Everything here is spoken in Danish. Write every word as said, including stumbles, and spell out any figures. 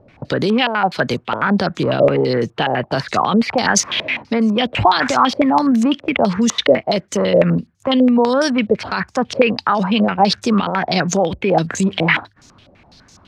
for det her, for det barn, der, bliver, øh, der, der skal omskæres. Men jeg tror, det er også enormt vigtigt at huske, at øh, den måde, vi betragter ting, afhænger rigtig meget af, hvor det er, vi er.